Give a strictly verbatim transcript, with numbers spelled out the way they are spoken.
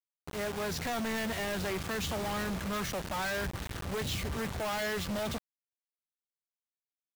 It was come in as a first alarm commercial fire, which requires multiple